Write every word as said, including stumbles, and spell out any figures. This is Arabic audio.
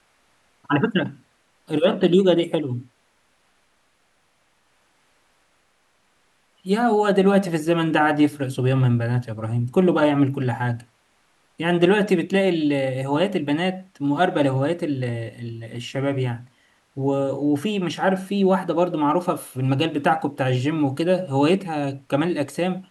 على فكره رياضه اليوجا دي حلوه. يا هو دلوقتي في الزمن ده عاد يفرق صبيان من بنات يا ابراهيم، كله بقى يعمل كل حاجه. يعني دلوقتي بتلاقي ال- هوايات البنات مقاربة لهوايات ال- ال- الشباب يعني. و- وفي مش عارف، في واحدة برضو معروفة في المجال بتاعكم بتاع الجيم وكده، هوايتها كمال الأجسام.